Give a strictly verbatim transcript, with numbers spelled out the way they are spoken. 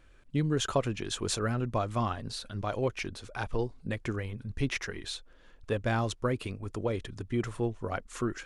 Numerous cottages were surrounded by vines and by orchards of apple, nectarine, and peach trees, their boughs breaking with the weight of the beautiful ripe fruit.